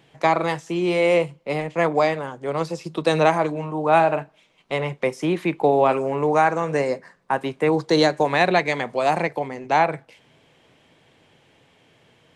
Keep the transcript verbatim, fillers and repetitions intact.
carne así es, es re buena. Yo no sé si tú tendrás algún lugar en específico o algún lugar donde a ti te guste ya comerla que me puedas recomendar.